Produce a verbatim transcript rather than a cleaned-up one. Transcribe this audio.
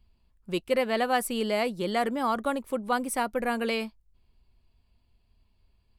விக்கிற விலைவாசியில எல்லாருமே organic food வாங்கி சாப்பிடுறாங்களே.